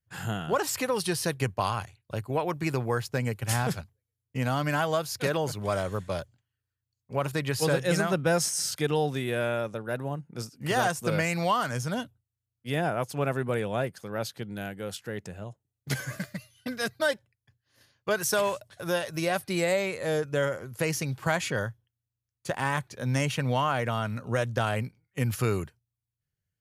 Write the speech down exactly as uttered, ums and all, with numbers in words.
Huh. What if Skittles just said goodbye? Like, what would be the worst thing that could happen? You know, I mean, I love Skittles, whatever, but what if they just well, said, isn't you know, the best Skittle the uh, the red one? Is, yeah, it's the, the main one, isn't it? Yeah, that's what everybody likes. The rest can uh, go straight to hell. Like, but so the the F D A, uh, they're facing pressure to act nationwide on red dye in food.